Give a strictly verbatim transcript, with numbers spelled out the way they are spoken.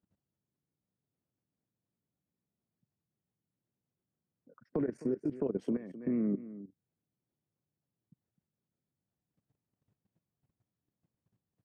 ストレス、そうですね。うん。